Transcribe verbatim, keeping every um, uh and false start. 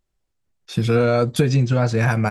其实最近这段时间还蛮